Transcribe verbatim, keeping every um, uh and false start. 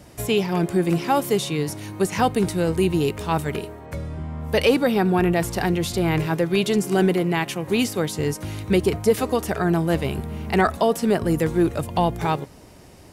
see how improving health issues was helping to alleviate poverty. But Abraham wanted us to understand how the region's limited natural resources make it difficult to earn a living and are ultimately the root of all problems.